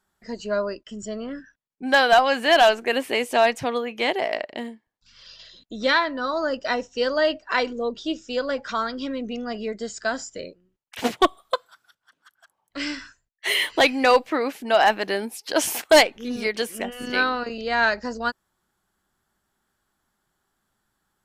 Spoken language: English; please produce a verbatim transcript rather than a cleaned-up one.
Could you wait, continue? No, that was it. I was gonna say, so I totally get it. Yeah, no, like, I feel like, I low-key feel like calling him and being like, you're disgusting. Like, no proof, no evidence, just like, you're disgusting. No, yeah, because once